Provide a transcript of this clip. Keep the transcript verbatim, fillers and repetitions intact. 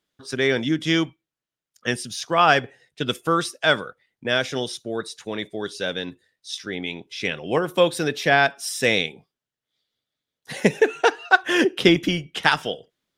today on YouTube and subscribe to the first ever National Sports twenty-four seven streaming channel. What are folks in the chat saying? K P Caffel